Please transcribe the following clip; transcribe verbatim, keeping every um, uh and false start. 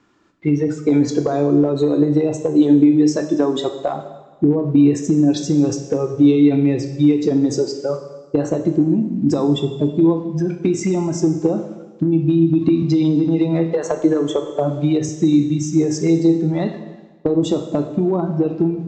Physics, chemistry, biology वाले जे असतात M B B एससाठी जाऊ शकता, किंवा बी एस सी नर्सिंग असतं, B A M S, B H M S असतं, त्यासाठी तुम्ही जाऊ शकता. किंवा जर पी सी एम असेल तर तुम्ही बी बी टी जे इंजिनिअरिंग आहे त्यासाठी जाऊ शकता. B S C, B C S हे जे तुम्ही आहेत करू शकता. किंवा जर तुम्ही